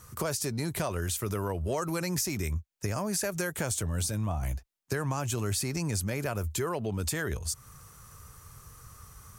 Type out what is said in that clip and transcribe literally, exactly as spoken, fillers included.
Requested new colors for their award-winning seating, they always have their customers in mind. Their modular seating is made out of durable materials